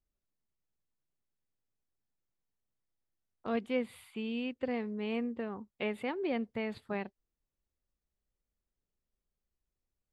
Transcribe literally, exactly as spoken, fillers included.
Oye, sí, tremendo. Ese ambiente es fuerte.